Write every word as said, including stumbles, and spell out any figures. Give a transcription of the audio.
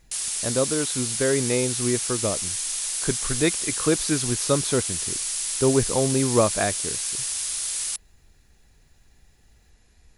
and others whose very names we have forgotten, could predict eclipses with some certainty, though with only rough accuracy.